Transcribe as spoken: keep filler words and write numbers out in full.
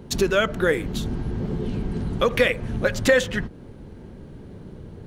to the upgrades. Okay, let's test your